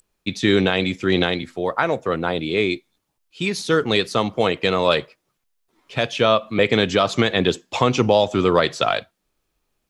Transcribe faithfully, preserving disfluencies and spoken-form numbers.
ninety-two, ninety-three, ninety-four. I don't throw ninety-eight. He's certainly at some point going to like catch up, make an adjustment, and just punch a ball through the right side.